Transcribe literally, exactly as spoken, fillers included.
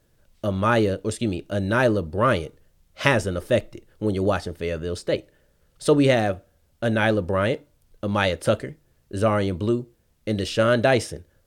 Amaya, or excuse me, Anyla Bryant hasn't affected when you're watching Fayetteville State. So we have Anyla Bryant, Amaya Tucker, Zarian Blue, and Deshaun Dyson